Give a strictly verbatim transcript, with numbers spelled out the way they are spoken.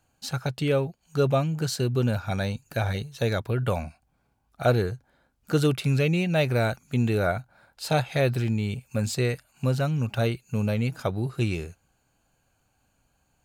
साखाथियाव गोबां गोसो बोनो हानाय गाहाय जायगाफोर दं, आरो गोजौथिंजायनि नायग्रा बिन्दोआ सह्याद्रीनि मोनसे मोजां नुथाय नुनायनि खाबु होयो।